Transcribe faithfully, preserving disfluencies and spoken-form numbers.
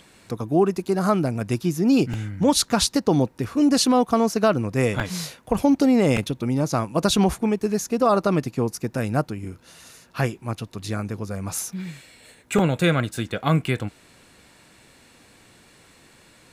とか合理的な判断ができずに、うん、もしかしてと思って踏んでしまう可能性があるので、はい、これ本当にねちょっと皆さん私も含めてですけど改めて気をつけたいなという、はいまあ、ちょっと事案でございます、うん、今日のテーマについてアンケート